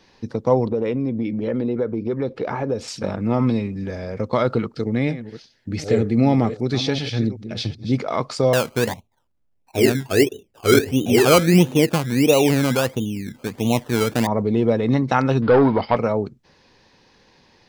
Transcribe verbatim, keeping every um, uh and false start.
التطور ده، لان بي- بيعمل ايه بقى، بيجيب لك احدث نوع من الرقائق الالكترونيه ايوه بيستخدموها مع كروت الشاشه عشان عشان تديك اقصى سرعه. حقيقي تمام. حقيقي بس حقيقي الحاجات دي مشكلتها كبيره قوي هنا بقى في ال- في في مصر والوطن العربي. ليه بقى؟ لان انت عندك الجو بيبقى حر قوي.